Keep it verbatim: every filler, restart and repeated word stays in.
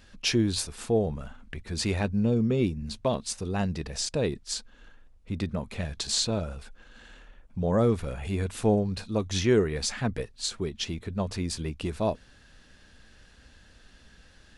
choose the former, because he had no means but the landed estates. He did not care to serve. Moreover, he had formed luxurious habits which he could not easily give up.